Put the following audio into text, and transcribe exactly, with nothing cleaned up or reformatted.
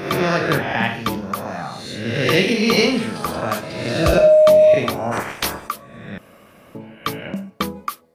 I feel like they're backing you around. They can be dangerous, but it's just